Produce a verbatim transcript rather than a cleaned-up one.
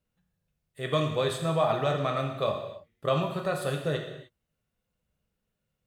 ଏବଂ ବୈଷ୍ଣବ ଆଲ୍ୱାରମାନଙ୍କ ପ୍ରମୁଖତା ସହିତ